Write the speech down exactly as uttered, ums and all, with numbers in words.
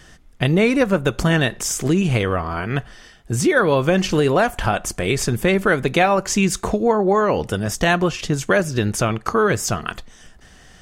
A native of the planet Slieheron, Zero eventually left Hutt Space in favor of the galaxy's core world and established his residence on Coruscant.